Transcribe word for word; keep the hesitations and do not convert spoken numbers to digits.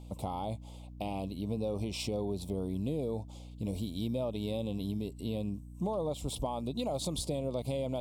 Mackay, and even though his show was very new, you know, he emailed Ian, and Ian more or less responded, you know, some standard like, hey, I'm not